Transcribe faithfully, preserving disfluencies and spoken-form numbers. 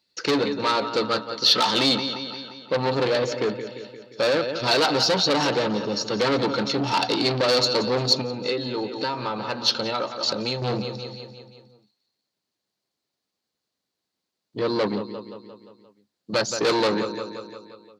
كده ما ت- ما تشرحليش. هو المخرج عايز كده، فاهم؟ فلا بس هو بصراحة جامد يا اسطى، جامد. وكان في محققين بقى يا اسطى جم اسمهم ال وبتاع، ما ما حدش كان يعرف اساميهم. يلا بينا، بس يلا بينا.